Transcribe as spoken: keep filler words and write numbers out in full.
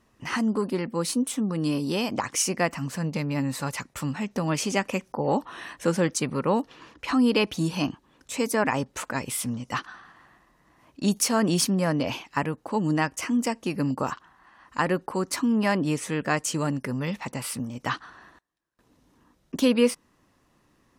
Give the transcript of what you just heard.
한국일보 신춘문예에 낚시가 당선되면서 작품 활동을 시작했고 소설집으로 평일의 비행, 최저 라이프가 있습니다. 이천이십 년에 아르코 문학 창작기금과 아르코 청년 예술가 지원금을 받았습니다. 케이비에스